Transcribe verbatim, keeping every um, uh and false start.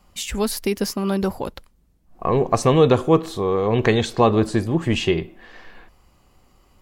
Из чего состоит основной доход? Основной доход, он, конечно, складывается из двух вещей.